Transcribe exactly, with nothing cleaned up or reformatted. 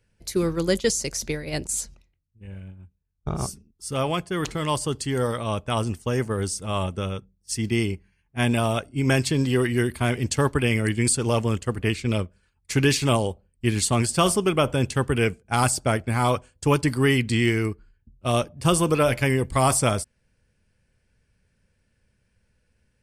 to a religious experience. Yeah. Uh, so I want to return also to your uh, Thousand Flavors, uh, the C D, and uh, you mentioned you're you're kind of interpreting, or you're doing some level of interpretation of traditional Yiddish songs. Tell us a little bit about the interpretive aspect and how, to what degree do you? Uh, tell us a little bit about kind of your process.